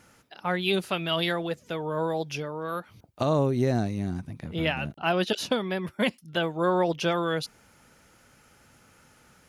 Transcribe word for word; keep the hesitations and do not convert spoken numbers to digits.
Are you familiar with the rural juror? Oh, yeah, yeah, I think I've heard Yeah, that. I was just remembering the rural jurors.